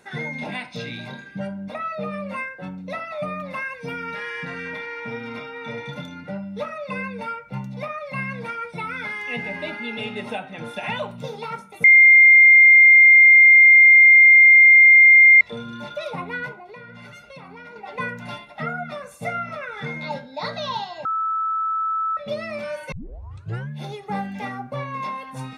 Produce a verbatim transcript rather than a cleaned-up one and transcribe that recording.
Catchy. La la la, la la la la. La la la, la la la la. And to think he made this up himself. He loves the la la la la, la la la la. Oh, my song! I love it. Music. He wrote the words.